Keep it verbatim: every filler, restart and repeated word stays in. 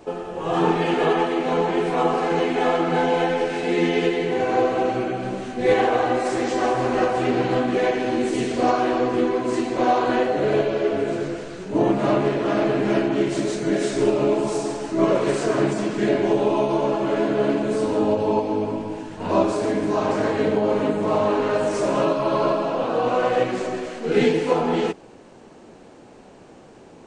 Licht von mir.